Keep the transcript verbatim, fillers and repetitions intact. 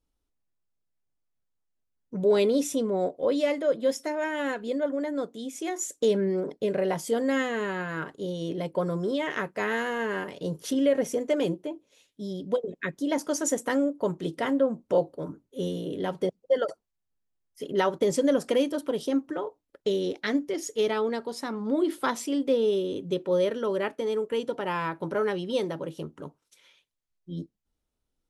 Buenísimo. Oye, Aldo, yo estaba viendo algunas noticias en, en relación a eh, la economía acá en Chile recientemente. Y bueno, aquí las cosas se están complicando un poco. Eh, la obtención de los, sí, la obtención de los créditos, por ejemplo, eh, antes era una cosa muy fácil de, de poder lograr tener un crédito para comprar una vivienda, por ejemplo.